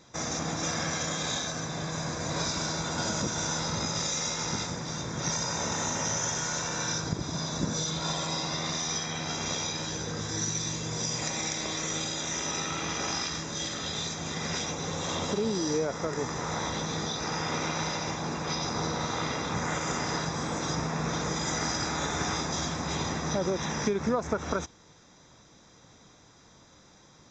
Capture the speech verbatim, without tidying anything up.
Приехали. Этот перекресток